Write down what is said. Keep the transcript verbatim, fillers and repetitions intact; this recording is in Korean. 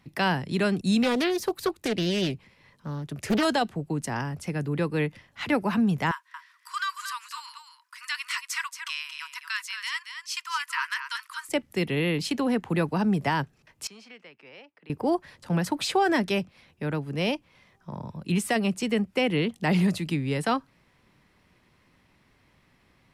그러니까 이런 이면을 속속들이 어, 좀 들여다보고자 제가 노력을 하려고 합니다. 코너 구성도 굉장히 다채롭게 여태까지는 시도하지 않았던 컨셉들을 시도해 보려고 합니다. 진실되게 그리고 정말 속 시원하게 여러분의 어, 일상에 찌든 때를 날려주기 위해서